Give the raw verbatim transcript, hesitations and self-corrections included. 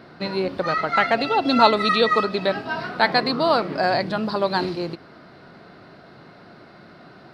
একটা ব্যাপার, টাকা দিব, আপনি ভালো ভিডিও করে দিবেন, টাকা দিব, একজন ভালো গান গেয়ে দিবেন।